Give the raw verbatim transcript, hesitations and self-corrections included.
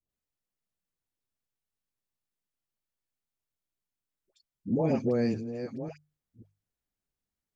Bueno, pues, eh, bueno,